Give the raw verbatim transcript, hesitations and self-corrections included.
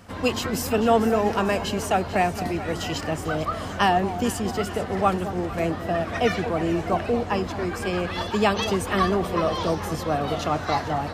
Which was phenomenal and makes you so proud to be British, doesn't it? Um, this is just a wonderful event for everybody. You've got all age groups here, the youngsters and an awful lot of dogs as well, which I quite like.